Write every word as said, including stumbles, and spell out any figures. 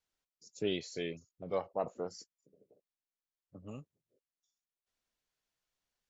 Sí, sí, en todas partes. Ujú.